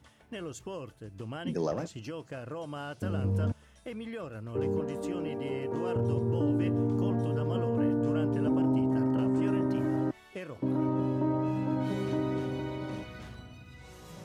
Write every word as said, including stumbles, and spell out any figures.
Nello sport, domani si gioca a Roma-Atalanta e migliorano le condizioni di Edoardo Bove, colto da malore durante la partita tra Fiorentina e Roma.